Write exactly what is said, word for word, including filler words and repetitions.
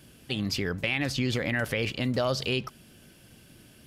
Here, Bannis user interface indels a